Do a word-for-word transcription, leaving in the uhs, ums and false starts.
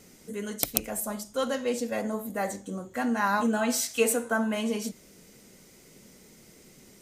receber notificação de toda vez que tiver novidade aqui no canal. E não esqueça também, gente,